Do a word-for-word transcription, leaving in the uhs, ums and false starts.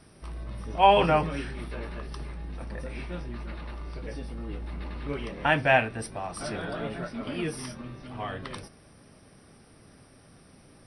Oh no. Okay. I'm bad at this boss too. He is hard.